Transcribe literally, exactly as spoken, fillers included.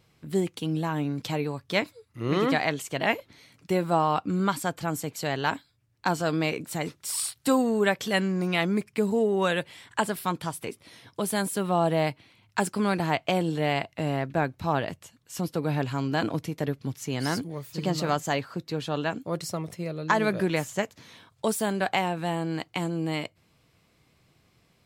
Viking Line karaoke, mm. vilket jag älskade. Det var massa transsexuella. Alltså med så här, stora klänningar, mycket hår. Alltså fantastiskt. Och sen så var det, alltså kommer du ihåg det här äldre eh, bögparet som stod och höll handen och tittade upp mot scenen. Så, så kanske var så här i sjuttio-årsåldern. Och tillsammans hela livet. Ja, det var gulligast sätt. Och sen då även en